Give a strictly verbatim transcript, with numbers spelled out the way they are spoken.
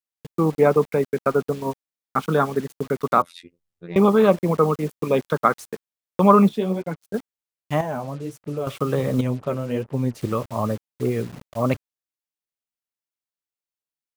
একটু বেয়াদব টাইপের তাদের জন্য আসলে আমাদের স্কুলটা একটু টাফ ছিল। এভাবেই আরকি মোটামুটি স্কুল লাইফটা কাটছে। তোমারও নিশ্চয়ই এভাবে কাটছে? হ্যাঁ, আমাদের স্কুলে আসলে নিয়মকানুন এরকমই ছিল। অনেকে অনেক